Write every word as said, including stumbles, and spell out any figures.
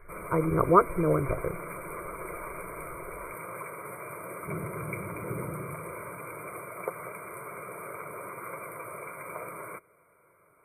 I do not want to know him better.